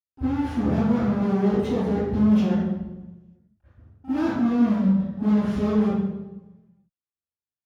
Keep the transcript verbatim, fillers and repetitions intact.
or forever on the road to avert danger, not knowing when a favorite